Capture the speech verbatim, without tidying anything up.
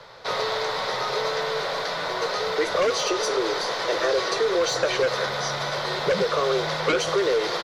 We've poached Jitsu's and added two more special attacks, what we're calling Burst Grenade